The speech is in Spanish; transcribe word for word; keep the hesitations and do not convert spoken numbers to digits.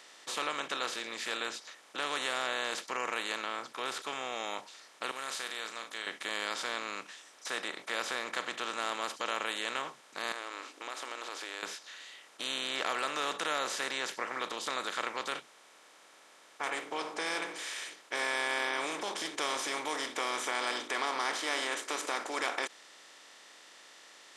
solamente las iniciales, luego ya es puro relleno. Es como algunas series, ¿no? Que, que hacen serie, que hacen capítulos nada más para relleno, eh, más o menos así es. Y hablando de otras series, por ejemplo, ¿te gustan las de Harry Potter? Harry Potter, eh, un poquito, sí, un poquito. O sea, el tema magia y esto está cura.